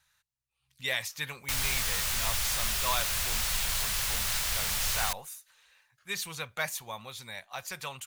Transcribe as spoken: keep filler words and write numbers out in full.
Yes, didn't we need it? You know, after some dire performances when performances going south. This was a better one, wasn't it? I said on